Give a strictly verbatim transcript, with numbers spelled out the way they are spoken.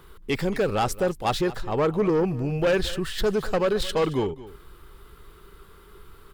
এখানকার রাস্তার পাশের খাবারগুলো মুম্বাইয়ের সুস্বাদু খাবারের স্বর্গ।